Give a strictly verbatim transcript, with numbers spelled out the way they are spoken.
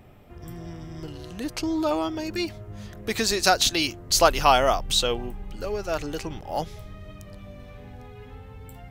Mm, a little lower, maybe? Because it's actually slightly higher up, so we'll lower that a little more.